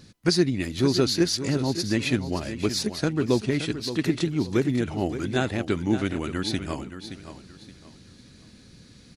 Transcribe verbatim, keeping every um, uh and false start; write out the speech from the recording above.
Visiting Angels assists adults nationwide with six hundred locations to continue living at home and not have to move into a nursing home.